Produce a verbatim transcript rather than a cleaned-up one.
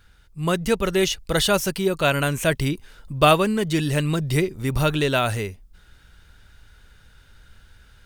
मध्य प्रदेश प्रशासकीय कारणांसाठी बावन्न जिल्ह्यांमध्ये विभागलेला आहे.